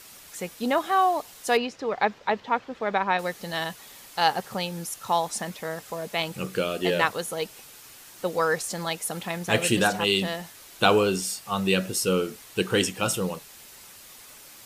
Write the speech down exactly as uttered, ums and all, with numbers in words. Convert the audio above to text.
It's like, you know how, so I used to work, I've, I've talked before about how I worked in a, uh, a claims call center for a bank. Oh God, yeah. And that was like the worst. And like, sometimes I Actually, would just that have made, to... that was on the episode, the crazy customer one.